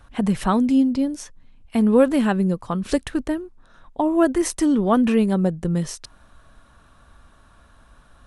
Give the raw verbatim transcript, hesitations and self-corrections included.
Had they found the Indians? And were they having a conflict with them? Or were they still wandering amid the mist?